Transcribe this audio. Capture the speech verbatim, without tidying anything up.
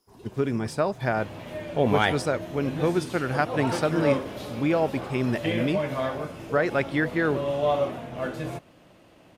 including myself, had. Oh my. Which was that when COVID started happening, suddenly we all became the enemy, right? Like you're here.